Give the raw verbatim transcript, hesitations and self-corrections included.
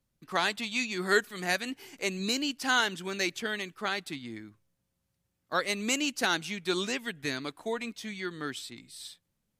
cried to you, you heard from heaven, and many times when they turned and cried to you, or and many times you delivered them according to your mercies.